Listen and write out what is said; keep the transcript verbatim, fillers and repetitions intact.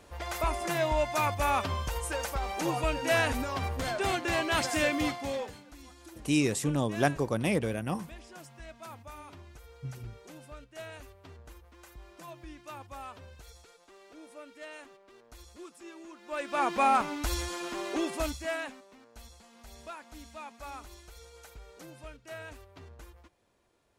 Pas fléau papa. C'est pas vous vendez. ¿Dónde nace mi po? Tío, si uno blanco con negro era, ¿no? Papa, Ufante, Baki Papa, Ufante.